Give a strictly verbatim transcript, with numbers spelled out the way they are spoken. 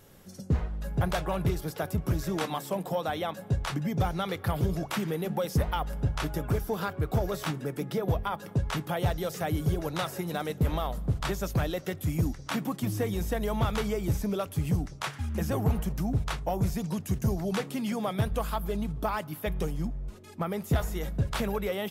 Underground days, we started prison with my song called I Am. Bibi bad na me can who came and boy say up. With a grateful heart, me call was me be gear up. Me paya dio say ye will not sing I made them out. This is my letter to you. People keep saying send your mama yeah is similar to you. Is it wrong to do or is it good to do? Will making you my mentor have any bad effect on you? My mentor say, can what the